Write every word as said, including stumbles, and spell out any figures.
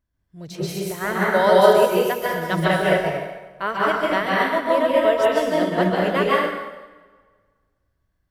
मुझे spam call से सख्त नफरत है। आखिर बैंक को मेरा पर्सनल नंबर मिला है।